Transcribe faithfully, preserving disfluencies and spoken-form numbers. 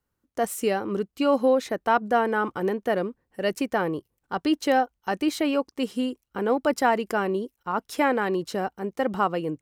तस्य मृत्योः शताब्दानाम् अनन्तरं रचितानि, अपि च अतिशयोक्तिः, अनौपचारिकानि आख्यानानि च अन्तर्भावयन्ति।